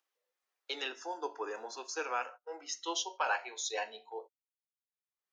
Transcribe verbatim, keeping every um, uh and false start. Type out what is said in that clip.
En el fondo podemos observar un vistoso paraje oceánico.